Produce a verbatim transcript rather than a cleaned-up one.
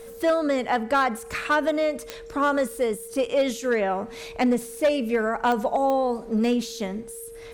fulfillment of God's covenant promises to Israel and the Savior of all nations.